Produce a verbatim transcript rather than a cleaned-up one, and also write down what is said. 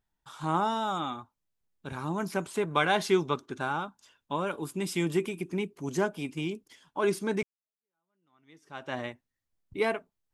हाँ, रावण सबसे बड़ा शिव भक्त था और उसने शिव जी की कितनी पूजा की थी और इसमें दिख नॉनवेज खाता है यार।